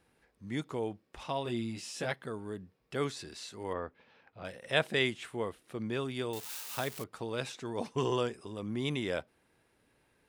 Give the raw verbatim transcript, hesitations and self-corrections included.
mucopolysaccharidosis, or uh, F H for familial hypercholesterolemia.